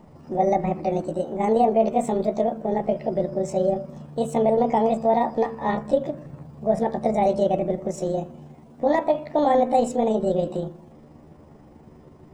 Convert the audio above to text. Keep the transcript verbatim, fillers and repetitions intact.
वल्लभ भाई पटेल ने की थी। गांधी अम्बेडकर समझौते को पुनः फैक्ट को बिल्कुल सही है। इस सम्मेलन में कांग्रेस द्वारा अपना आर्थिक घोषणा पत्र जारी किए गए थे, बिल्कुल सही है। पुनः फैक्ट को मान्यता इसमें नहीं दी गई थी।